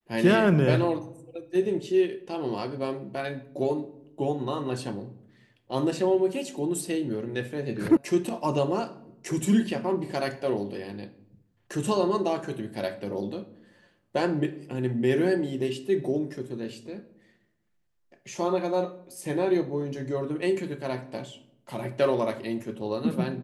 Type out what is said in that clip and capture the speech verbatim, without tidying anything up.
Hani ben Yani orada sonra dedim ki tamam abi ben ben Gon Gon'la anlaşamam. Anlaşamam geç, Gon'u sevmiyorum, nefret ediyorum. Kötü adama kötülük yapan bir karakter oldu yani. Kötü adamdan daha kötü bir karakter oldu. Ben me- hani Meruem iyileşti, Gon kötüleşti. Şu ana kadar senaryo boyunca gördüğüm en kötü karakter, karakter olarak en kötü olanı ben